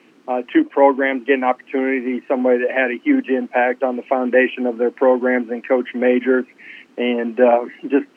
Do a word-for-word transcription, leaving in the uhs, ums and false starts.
uh, two programs get an opportunity, somebody that had a huge impact on the foundation of their programs, and Coach Majors. And uh, just